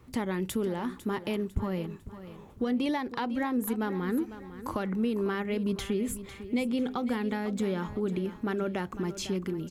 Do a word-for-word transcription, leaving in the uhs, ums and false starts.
Tarantula ma en poem. Wandilan Abraham Zimmerman kod min mare Beatrice ne gin oganda Jo-Yahudi manodak machiegni.